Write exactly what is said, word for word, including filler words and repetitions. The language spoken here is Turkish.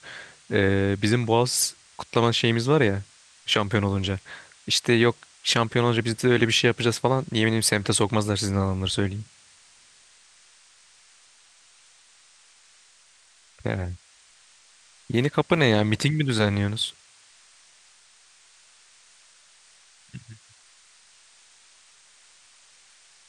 Ee, bizim Boğaz kutlama şeyimiz var ya, şampiyon olunca. İşte yok, şampiyon olunca biz de öyle bir şey yapacağız falan. Yeminim semte sokmazlar sizin adamları, söyleyeyim. He. Yeni kapı ne ya? Miting mi düzenliyorsunuz?